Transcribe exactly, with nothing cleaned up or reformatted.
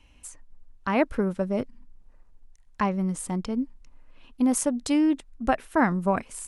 I approve of it, Ivan assented, in a subdued but firm voice.